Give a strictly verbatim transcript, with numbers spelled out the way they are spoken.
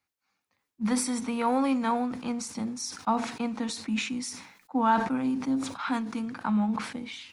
This is the only known instance of interspecies cooperative hunting among fish.